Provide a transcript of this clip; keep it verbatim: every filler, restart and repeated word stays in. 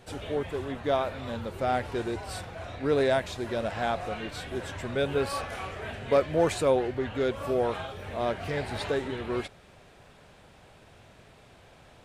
Support that we've gotten and the fact that it's really actually going to happen. It's, it's tremendous, but more so it will be good for uh, Kansas State University.